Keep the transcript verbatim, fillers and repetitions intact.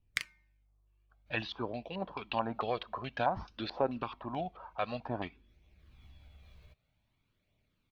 Elle se rencontre dans les grottes Grutas de San Bartolo à Monterrey.